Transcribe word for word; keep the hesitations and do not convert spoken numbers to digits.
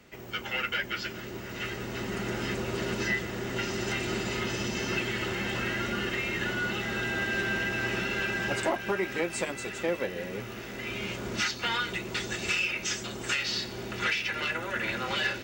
The quarterback doesn't. It's got pretty good sensitivity. Responding to the needs of this Christian minority in the land.